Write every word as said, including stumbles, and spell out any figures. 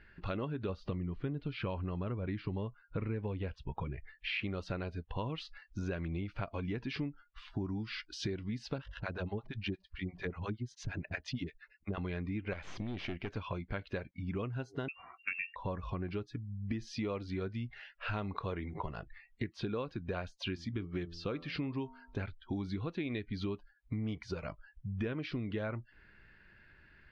پناه داستامینوفن تا شاهنامه رو برای شما روایت بکنه. شینا صنعت پارس زمینه فعالیتشون فروش، سرویس و خدمات جت پرینترهای صنعتیه. نماینده رسمی شرکت هایپک در ایران هستن. کارخانجات بسیار زیادی همکاری میکنن. اطلاعات دسترسی به وبسایتشون رو در توضیحات این اپیزود میگذارم. دمشون گرم.